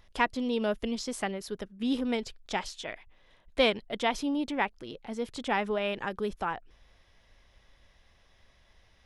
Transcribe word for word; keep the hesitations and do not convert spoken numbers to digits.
Captain Nemo finished his sentence with a vehement gesture. Then, addressing me directly, as if to drive away an ugly thought,